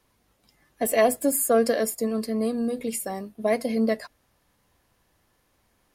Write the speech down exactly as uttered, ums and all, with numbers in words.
Als Erstes sollte es den Unternehmen möglich sein, weiterhin der